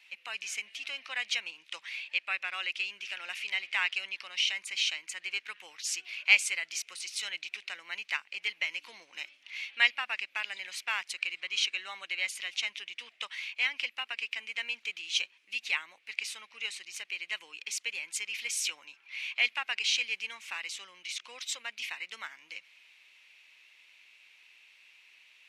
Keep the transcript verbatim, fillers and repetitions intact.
e poi di sentito incoraggiamento, e poi parole che indicano la finalità che ogni conoscenza e scienza deve proporsi, essere a disposizione di tutta l'umanità e del bene comune. Ma il Papa che parla nello spazio e che ribadisce che l'uomo deve essere al centro di tutto è anche il Papa che candidamente dice: vi chiamo perché sono curioso di sapere da voi esperienze e riflessioni. È il Papa che sceglie di non fare solo un discorso ma di fare domande.